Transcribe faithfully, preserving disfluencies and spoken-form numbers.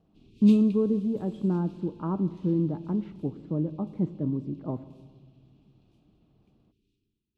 Nun wurde sie als nahezu abendfüllende, anspruchsvolle Orchestermusik auf.